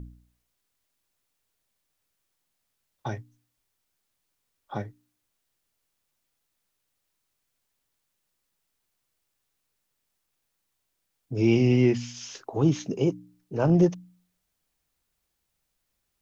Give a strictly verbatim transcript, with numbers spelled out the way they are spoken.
はい。はい。ええ、すごいですね。え、なんで